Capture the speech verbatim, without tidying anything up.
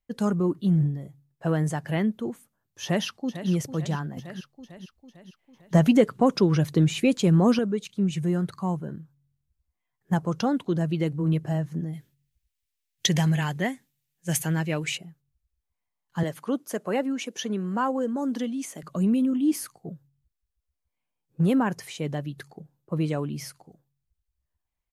tor był inny, pełen zakrętów, przeszkód i niespodzianek. Dawidek poczuł, że w tym świecie może być kimś wyjątkowym. Na początku Dawidek był niepewny. Czy dam radę? Zastanawiał się. Ale wkrótce pojawił się przy nim mały, mądry lisek o imieniu Lisku. Nie martw się, Dawidku, powiedział Lisku.